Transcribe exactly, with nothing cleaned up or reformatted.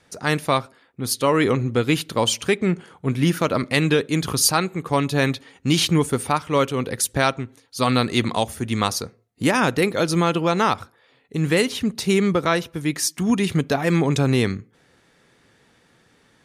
einfach eine Story und einen Bericht draus stricken und liefert am Ende interessanten Content, nicht nur für Fachleute und Experten, sondern eben auch für die Masse. Ja, denk also mal drüber nach. In welchem Themenbereich bewegst du dich mit deinem Unternehmen?